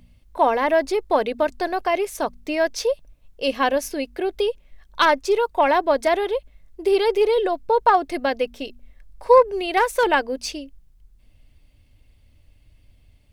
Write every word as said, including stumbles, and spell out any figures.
କଳାର ଯେ ପରିବର୍ତ୍ତନକାରୀ ଶକ୍ତି ଅଛି, ଏହାର ସ୍ୱୀକୃତି ଆଜିର କଳା ବଜାରରେ ଧୀରେ ଧୀରେ ଲୋପ ପାଉଥିବା ଦେଖି ଖୁବ୍ ନିରାଶ ଲାଗୁଛି।